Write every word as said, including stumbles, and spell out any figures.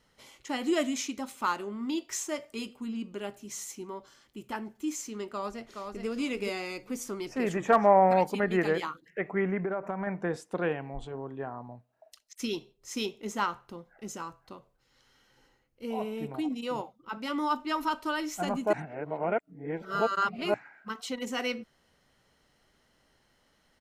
Cioè lui è riuscito a fare un mix equilibratissimo di tantissime cose, cose e devo dire che questo mi è Sì, piaciuto tra diciamo, i come film dire, italiani. equilibratamente estremo, se vogliamo. Sì, sì, esatto, esatto. E Ottimo, quindi ottimo. oh, abbiamo, abbiamo fatto la lista Hanno di te. fatto... Eh, ma guarda, Ma, a me- ma ce ne sarebbe